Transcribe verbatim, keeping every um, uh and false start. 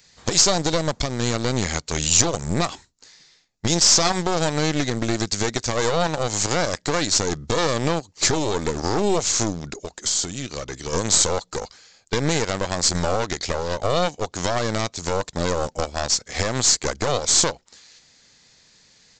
Hejsan Dilemma-panelen, jag heter Jonna. Min sambo har nyligen blivit vegetarian och vräker i sig bönor, kål, raw food och syrade grönsaker. Det är mer än vad hans mage klarar av och varje natt vaknar jag av hans hemska gaser.